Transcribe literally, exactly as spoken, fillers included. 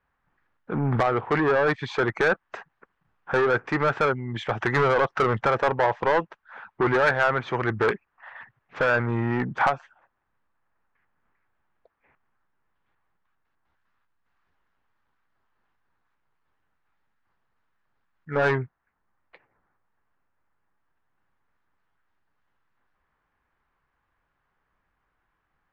مع دخول اي اي في الشركات هيبقى التيم مثلا مش محتاجين غير اكتر من تلات اربع افراد، والاي اي هيعمل شغل الباقي. فيعني حاسس. ايوه.